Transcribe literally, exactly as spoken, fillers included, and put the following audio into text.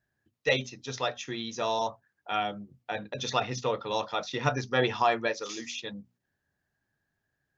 dated, just like trees are, um, and, and just like historical archives. So you have this very high resolution